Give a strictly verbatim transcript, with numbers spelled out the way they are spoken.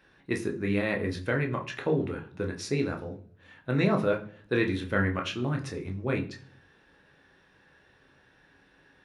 is that the air is very much colder than at sea level, and the other that it is very much lighter in weight.